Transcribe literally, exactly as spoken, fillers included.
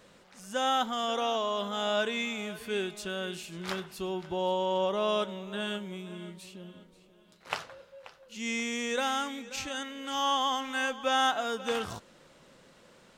زهرا حریف چشم تو باران نمیشه، گیرم که نان بعد